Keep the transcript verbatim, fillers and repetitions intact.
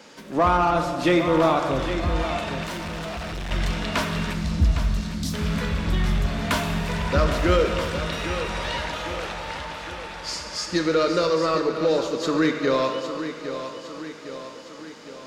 Roz J. Baraka. That was good. Let's give it another round of applause for Tariq, y'all.